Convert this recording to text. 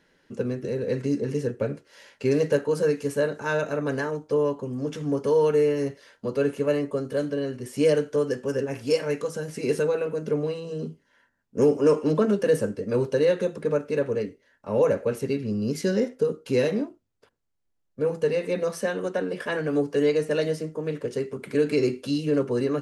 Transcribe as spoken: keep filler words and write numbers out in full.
También el, el, di- el diesel punk, que viene esta cosa de que se ar- a- arman autos con muchos motores, motores que van encontrando en el desierto después de la guerra y cosas así. Esa weá lo encuentro muy... No, no, lo encuentro interesante. Me gustaría que, que partiera por ahí. Ahora, ¿cuál sería el inicio de esto? ¿Qué año? Me gustaría que no sea algo tan lejano, no me gustaría que sea el año cinco mil, ¿cachai? Porque creo que de aquí yo no podría